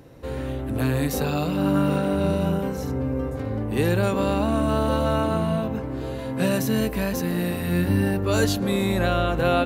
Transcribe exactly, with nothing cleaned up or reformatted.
एहसास ये रवाब ऐसे कैसे पश्मीना था